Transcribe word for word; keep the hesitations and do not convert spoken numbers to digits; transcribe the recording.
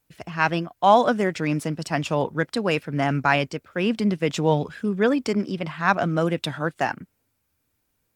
having all of their dreams and potential ripped away from them by a depraved individual who really didn't even have a motive to hurt them.